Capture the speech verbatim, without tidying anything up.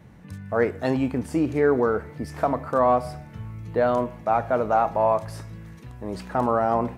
All right, and you can see here where he's come across, down, back out of that box, and he's come around.